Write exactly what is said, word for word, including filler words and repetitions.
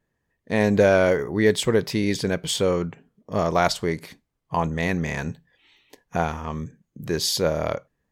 And uh, we had sort of teased an episode uh, last week on Man Man, um, this uh,